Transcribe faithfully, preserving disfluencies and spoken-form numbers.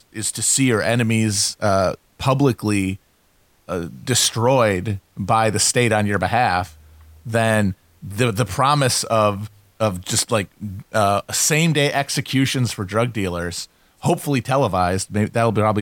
is to see her enemies uh, publicly uh, destroyed by the state on your behalf, then the the promise of of just like uh, same day executions for drug dealers, hopefully televised, maybe that'll be probably